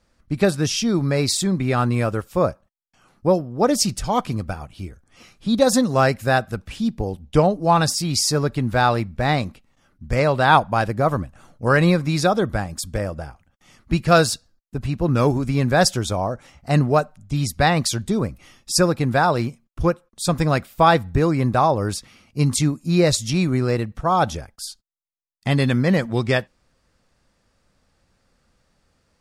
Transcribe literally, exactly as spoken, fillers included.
because the shoe may soon be on the other foot. Well, what is he talking about here? He doesn't like that the people don't want to see Silicon Valley Bank bailed out by the government or any of these other banks bailed out, because the people know who the investors are and what these banks are doing. Silicon Valley put something like five billion dollars into E S G related projects. And in a minute, we'll get